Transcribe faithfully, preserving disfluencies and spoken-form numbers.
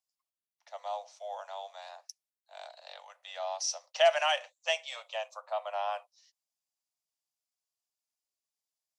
come out four and oh, man. Uh, it would be awesome. Kevin, I thank you again for coming on.